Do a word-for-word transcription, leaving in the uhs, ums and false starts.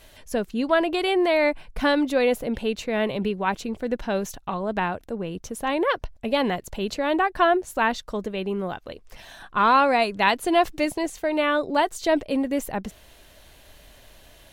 So if you want to get in there, come join us in Patreon and be watching for the post all about the way to sign up. Again, that's patreon.com slash cultivating the lovely. All right, that's enough business for now. Let's jump into this episode.